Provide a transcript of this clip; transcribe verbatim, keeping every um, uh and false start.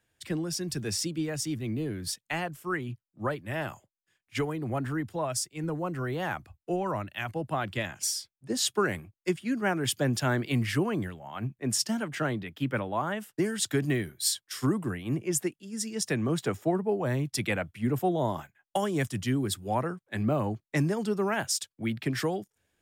can listen to the C B S Evening News ad-free right now. Join Wondery Plus in the Wondery app or on Apple Podcasts. This spring, if you'd rather spend time enjoying your lawn instead of trying to keep it alive, there's good news. TruGreen is the easiest and most affordable way to get a beautiful lawn. All you have to do is water and mow, and they'll do the rest. Weed control,